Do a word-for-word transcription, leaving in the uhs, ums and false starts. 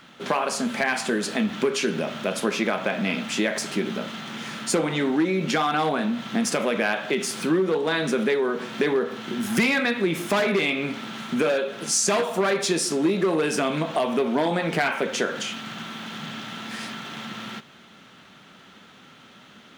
Protestant pastors and butchered them. That's where she got that name. She executed them. So when you read John Owen and stuff like that, it's through the lens of they were they were vehemently fighting the self-righteous legalism of the Roman Catholic Church.